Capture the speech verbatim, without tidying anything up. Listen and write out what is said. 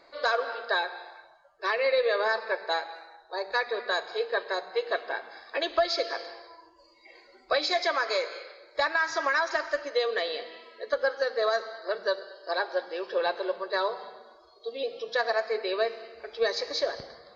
दारू पितात, घाणेरडे व्यवहार करतात, बायका ठेवतात, हे करतात ते करतात आणि पैसे खातात, पैशाच्या मागे. त्यांना असं म्हणावंच लागतं की देव नाहीये. तर घर जर देवा घर जर घरात जर देव ठेवला तर लोक म्हणते अहो तुम्ही तुमच्या घरात ते देव आहेत पण तुम्ही असे कसे वाटतात.